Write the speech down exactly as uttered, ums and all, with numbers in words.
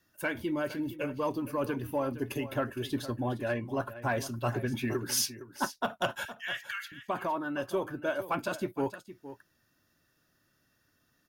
Thank you, mate, and, and well done for identifying the key characteristics of my game: lack of pace and lack of endurance. Back on, and they're talking about a fantastic book.